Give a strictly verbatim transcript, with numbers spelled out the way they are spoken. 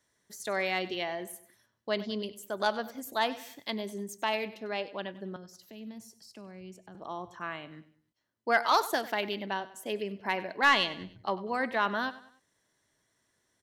story ideas when he meets the love of his life and is inspired to write one of the most famous stories of all time. We're also fighting about Saving Private Ryan, a war drama